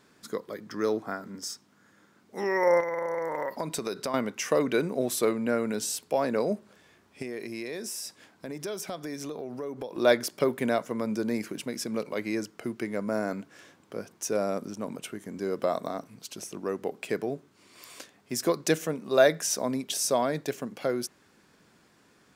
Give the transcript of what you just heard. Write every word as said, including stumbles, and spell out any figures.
It's got like drill hands. Onto the Dimetrodon, also known as Spinal. Here he is. And he does have these little robot legs poking out from underneath, which makes him look like he is pooping a man. But uh, there's not much we can do about that. It's just the robot kibble. He's got different legs on each side, different poses.